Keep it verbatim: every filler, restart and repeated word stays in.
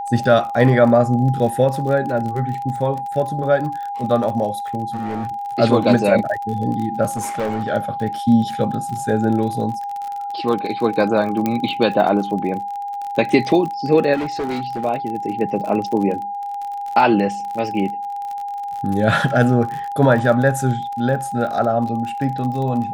sich da einigermaßen gut drauf vorzubereiten, also wirklich gut vor, vorzubereiten und dann auch mal aufs Klo zu gehen. Also mit seinem eigenen Handy. Das ist, glaube ich, einfach der Key. Ich glaube, das ist sehr sinnlos sonst. Ich wollte ich wollt gerade sagen, du, ich werde da alles probieren. Sag dir tot, tot ehrlich, so wie ich so war ich jetzt, ich werde das alles probieren. Alles, was geht. Ja, also, guck mal, ich habe letzte, letzte Alarm so gespickt und so und ich